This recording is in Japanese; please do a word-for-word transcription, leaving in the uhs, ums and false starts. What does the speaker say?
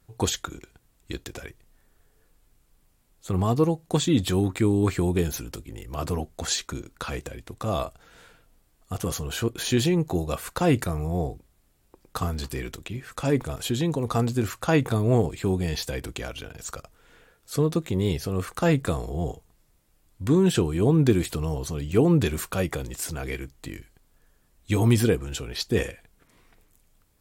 っこしく言ってたり、そのまどろっこしい状況を表現するときにまどろっこしく書いたりとか、あとはその主人公が不快感を感じているとき、不快感、主人公の感じている不快感を表現したいときあるじゃないですか。その時にその不快感を文章を読んでる人のその読んでる不快感につなげるっていう、読みづらい文章にして、